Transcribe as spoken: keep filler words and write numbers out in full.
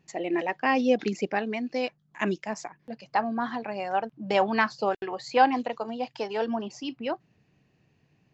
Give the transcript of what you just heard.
salen a la calle, principalmente a mi casa, los que estamos más alrededor de una solución, entre comillas, que dio el municipio